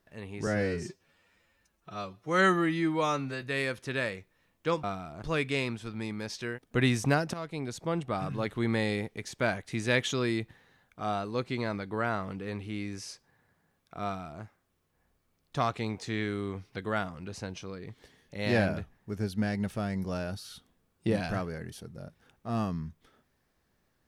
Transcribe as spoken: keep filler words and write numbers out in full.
and he right. says, uh, "Where were you on the day of today? Don't uh, play games with me, mister." But he's not talking to SpongeBob like we may expect. He's actually uh, looking on the ground, and he's uh, talking to the ground, essentially. And yeah, with his magnifying glass. Yeah. You probably already said that. Um,